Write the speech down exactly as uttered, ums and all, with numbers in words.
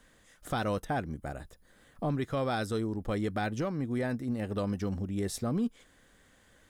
فراتر میبرد. آمریکا و اعضای اروپایی برجام میگویند این اقدام جمهوری اسلامی